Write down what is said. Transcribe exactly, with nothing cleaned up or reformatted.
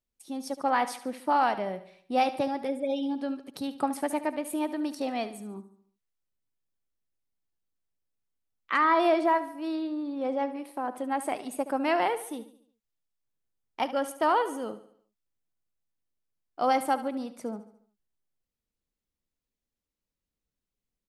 Casquinha de chocolate por fora. E aí tem o desenho do que como se fosse a cabecinha do Mickey mesmo. Ai, eu já vi, eu já vi foto. Nossa, e você comeu esse? É gostoso? Ou é só bonito?